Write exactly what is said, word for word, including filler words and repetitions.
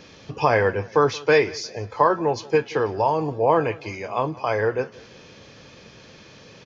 umpired at first base, and Cardinals pitcher Lon Warneke umpired at